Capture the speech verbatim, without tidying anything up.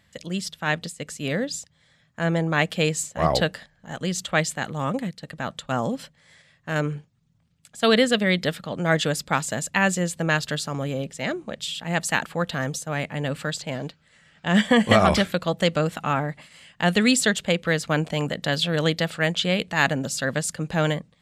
at least five to six years. Um, in my case, wow. I took at least twice that long. I took about twelve. Um, so it is a very difficult and arduous process, as is the Master Sommelier exam, which I have sat four times, so I, I know firsthand uh, wow. how difficult they both are. Uh, the research paper is one thing that does really differentiate that and the service component.